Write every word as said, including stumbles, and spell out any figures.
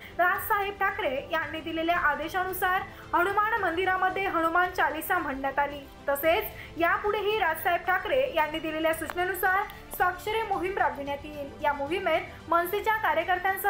राजसाहेब ठाकरे यांनी दिलेल्या आदेशानुसार हनुमान मंदिरामध्ये हनुमान चालीसा म्हणण्यात आली। तसेच यापुढेही राजसाहेब ठाकरे यांनी दिलेल्या सूचनेनुसार स्वाक्षरी मोहीम राबविण्यात येईल। या मोहिमेत मनसेच्या कार्यकर्त्यांसह